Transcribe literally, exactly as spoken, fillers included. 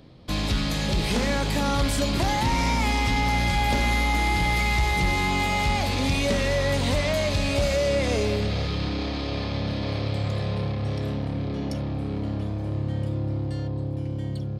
And here comes the pain, yeah, yeah.